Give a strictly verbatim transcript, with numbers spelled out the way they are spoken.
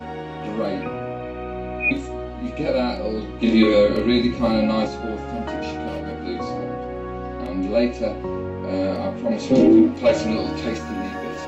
Great. If you get that, it'll give you a, a really kind of nice, authentic Chicago blues sound. And later, uh, I promise we'll play some little tasty